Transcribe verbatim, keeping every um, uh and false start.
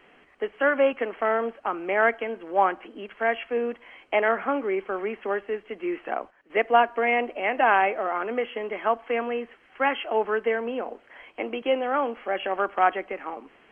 The survey confirms Americans want to eat fresh food and are hungry for resources to do so. Ziploc Brand and I are on a mission to help families fresh over their meals and begin their own Fresh Over project at home.